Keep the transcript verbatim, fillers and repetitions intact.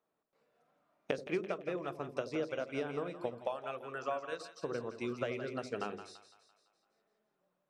Escriu també una fantasia per a piano i compon algunes obres sobre motius d'aires nacionals.